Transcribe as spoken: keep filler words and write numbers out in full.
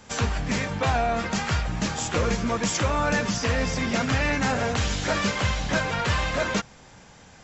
Σου χτυπά, στο ρυθμό της χόρεψες για μένα.